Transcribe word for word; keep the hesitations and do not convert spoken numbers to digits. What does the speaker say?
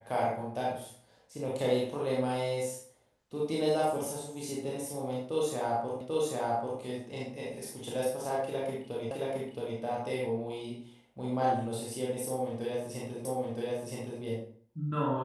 acabar con Thanos, sino que ahí el problema es, tú tienes la fuerza suficiente en este momento, o sea, por, o sea porque en- en- escuché la vez pasada que la kriptonita, que la kriptonita te dejó muy, muy mal, no sé si en este momento ya te sientes, en este momento ya te sientes bien.